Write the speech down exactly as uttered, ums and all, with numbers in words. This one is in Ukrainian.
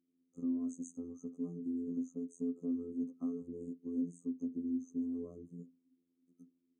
Правова система Шотландії лишається окремою від Англії, Уельсу та Північної Ірландії.